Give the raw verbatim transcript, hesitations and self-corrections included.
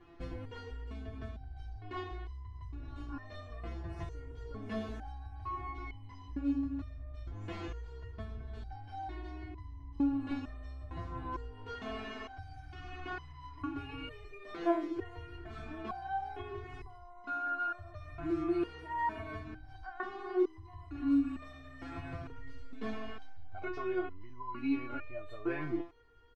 Arratsaldeon, Bilbo hiria irratian zauden,